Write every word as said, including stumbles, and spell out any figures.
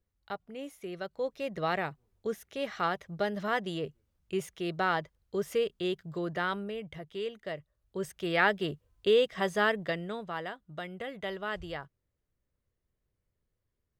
अपने सेवकों के द्वारा, उसके हाथ बंधवा दिए, इसके बाद, उसे एक गोदाम में ढकेल कर, उसके आगे, एक हज़ार गन्नों वाला बंडल डलवा दिया।